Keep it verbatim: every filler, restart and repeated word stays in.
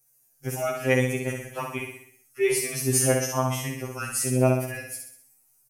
Before creating a topic, please use the search function to find similar threads.